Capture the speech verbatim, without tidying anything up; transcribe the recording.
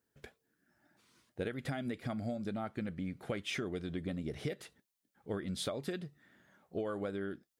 That every time they come home, they're not going to be quite sure whether they're going to get hit or insulted, or whether